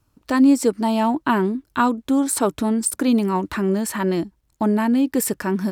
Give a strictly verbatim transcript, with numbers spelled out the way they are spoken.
सप्तानि जोबनायाव आं आउटडुर सावथुन स्क्रिनिंआव थांनो सानो, अन्नानै गोसोखांहो।